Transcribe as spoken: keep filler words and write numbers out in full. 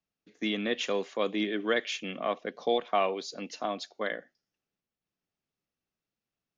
The initial for the erection of a courthouse and town square.